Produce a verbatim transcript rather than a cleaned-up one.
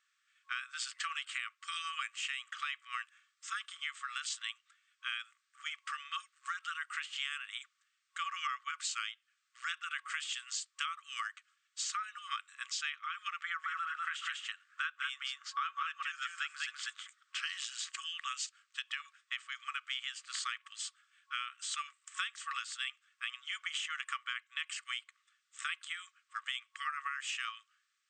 Uh, this is Tony Campolo and Shane Claiborne thanking you for listening. Uh, we promote Red Letter Christianity. Go to our website, red letter christians dot org. Sign on and say, I want to be a Red Letter Christian. That, that means I want to do the things that Jesus told us to do if we want to be his disciples. Uh, so thanks for listening, and you be sure to come back next week. Thank you for being part of our show.